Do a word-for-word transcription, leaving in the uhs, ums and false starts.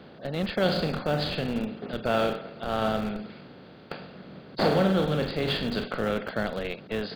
an interesting question about, um, so one of the limitations of Corrode currently is